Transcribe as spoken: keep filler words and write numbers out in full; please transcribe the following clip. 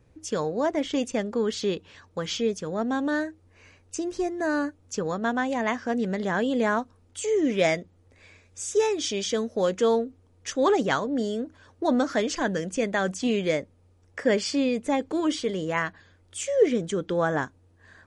酒窝的睡前故事，我是酒窝妈妈。今天呢，酒窝妈妈要来和你们聊一聊巨人。现实生活中，除了姚明，我们很少能见到巨人。可是在故事里呀，巨人就多了。